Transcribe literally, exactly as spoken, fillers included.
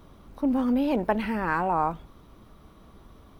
คุณพอไม่เห็นปัญหาเหรอ